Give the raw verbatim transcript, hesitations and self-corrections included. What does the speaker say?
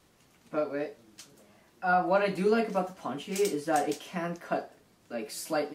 But wait. Uh, what I do like about the Ponchi is that it can cut, like, slightly